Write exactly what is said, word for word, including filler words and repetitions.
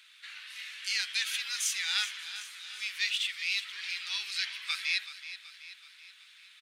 e até financiar o investimento em novos equipamentos.